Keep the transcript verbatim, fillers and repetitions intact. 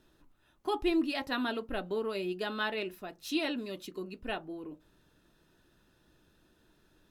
kopim gi atamalo praboro e higa mar eluf achiel mia ochiko gi praboro.